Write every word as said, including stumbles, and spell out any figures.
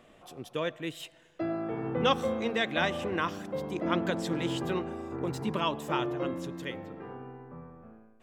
und deutlich, noch in der gleichen Nacht die Anker zu lichten und die Brautfahrt anzutreten.